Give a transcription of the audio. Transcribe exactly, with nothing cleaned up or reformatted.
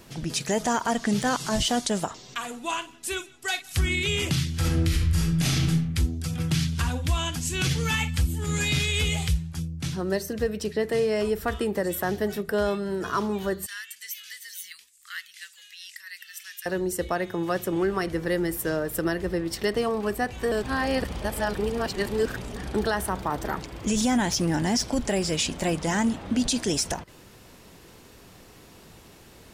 Bicicleta ar cânta așa ceva. I want to break free. I want to break free. Mersul pe bicicletă e, e foarte interesant pentru că am învățat destul de târziu, adică copiii care cresc la țară mi se pare că învață mult mai devreme să, să meargă pe bicicletă. Eu am învățat aer, în clasa a patra. Liliana Simionescu, treizeci și trei de ani, biciclistă.